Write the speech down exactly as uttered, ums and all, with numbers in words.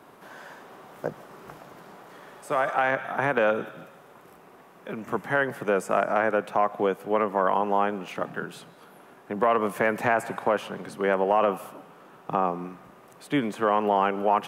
But so I, I, I had a, in preparing for this, I, I had a talk with one of our online instructors. He brought up a fantastic question, because we have a lot of um, students who are online watching